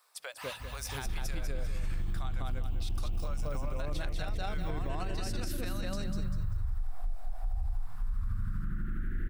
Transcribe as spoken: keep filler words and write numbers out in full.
But, but I was happy, happy to, to kind, kind of, of close, close the door on that, that chapter, chapter move on, and just, just fell into...